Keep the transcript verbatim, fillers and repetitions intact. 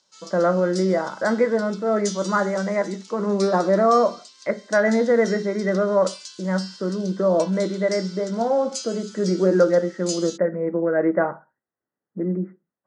La follia, anche se non sono informatica, non ne capisco nulla, però è tra le mie serie preferite proprio in assoluto, meriterebbe molto di più di quello che ha ricevuto in termini di popolarità. Bellissimo.